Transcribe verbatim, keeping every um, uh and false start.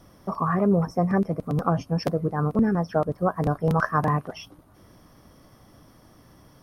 با خواهر محسن هم تلفنی آشنا شده بودم و اونم از رابطه و علاقه ما خبر داشت.